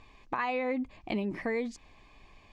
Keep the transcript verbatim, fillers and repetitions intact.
inspired and encouraged